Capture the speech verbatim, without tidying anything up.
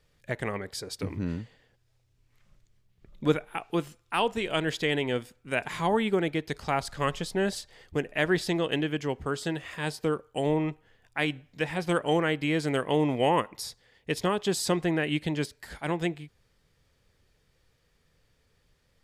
economic system. Mm-hmm. Without, without the understanding of that, how are you going to get to class consciousness when every single individual person has their own I has their own ideas and their own wants? It's not just something that you can just, I don't think you,